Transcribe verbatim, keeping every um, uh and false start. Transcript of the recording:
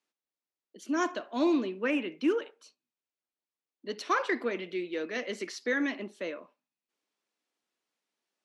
It's not the only way to do it. The tantric way to do yoga is experiment and fail.